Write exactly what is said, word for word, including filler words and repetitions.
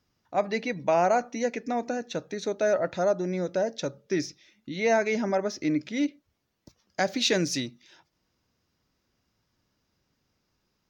अब देखिए बारह तिया कितना होता है, छत्तीस होता है, और अठारह दूनी होता है छत्तीस। ये आ गई हमारे पास इनकी एफिशिएंसी।